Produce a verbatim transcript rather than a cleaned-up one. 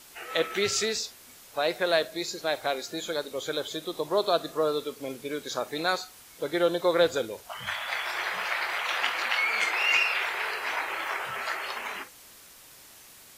Επίσης, θα ήθελα επίσης να ευχαριστήσω για την προσέλευσή του τον πρώτο αντιπρόεδρο του Επιμελητηρίου της Αθήνας, τον κύριο Νίκο Γρέτζελο.